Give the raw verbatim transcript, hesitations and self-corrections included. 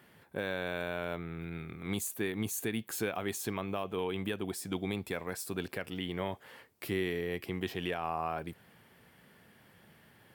eh, Mister, Mister X avesse mandato, inviato questi documenti al resto del Carlino, che, che invece li ha